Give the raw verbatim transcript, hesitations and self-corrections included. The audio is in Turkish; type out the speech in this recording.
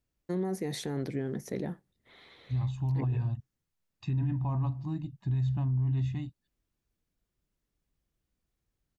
İnanılmaz yaşlandırıyor mesela. Ya sorma Hani ya. Tenimin parlaklığı gitti resmen böyle şey.